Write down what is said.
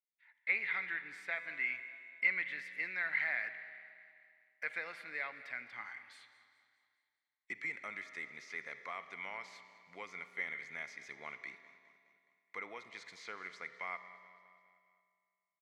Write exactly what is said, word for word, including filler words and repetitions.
eight hundred seventy images in their head if they listen to the album ten times. It'd be an understatement to say that Bob DeMoss wasn't a fan of as nasty as they want to be. But it wasn't just conservatives like Bob.